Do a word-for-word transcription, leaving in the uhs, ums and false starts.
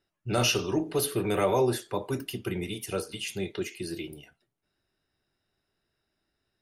Наша группа сформировалась в попытке примирить различные точки зрения.